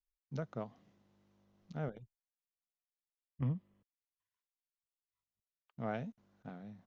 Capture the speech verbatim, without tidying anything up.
D'accord. Ah ouais. Mhm. Ouais. Ah ouais.